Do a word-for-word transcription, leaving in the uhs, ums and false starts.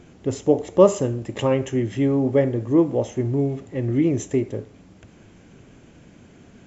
The spokesperson declined to reveal when the group was removed and reinstated.